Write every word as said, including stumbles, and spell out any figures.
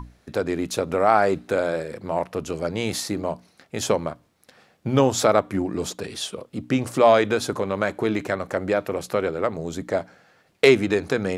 di Richard Wright, è morto giovanissimo, insomma non sarà più lo stesso. I Pink Floyd, secondo me, quelli che hanno cambiato la storia della musica, evidentemente